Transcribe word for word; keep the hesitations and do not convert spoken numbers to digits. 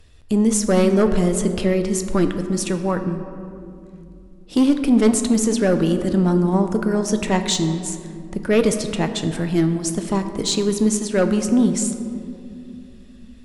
In this way, Lopez had carried his point with Mister Wharton. He had convinced Missus Roby that among all the girl's attractions, the greatest attraction for him was the fact that she was Missus Roby's niece.